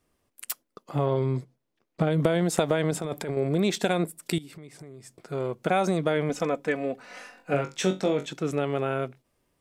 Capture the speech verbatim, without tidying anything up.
Um, bavíme sa, bavíme sa na tému ministrantských, myslím, prázdnin, bavíme sa na tému, čo to, čo to znamená